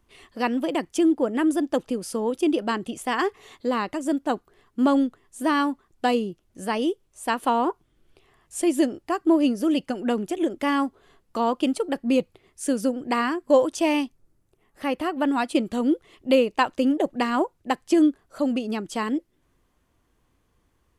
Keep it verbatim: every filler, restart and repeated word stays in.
gắn với đặc trưng của năm dân tộc thiểu số trên địa bàn thị xã là các dân tộc Mông, Dao, Tày, Dáy, Xá Phó. Xây dựng các mô hình du lịch cộng đồng chất lượng cao, có kiến trúc đặc biệt, sử dụng đá, gỗ, tre. Khai thác văn hóa truyền thống để tạo tính độc đáo, đặc trưng, không bị nhàm chán.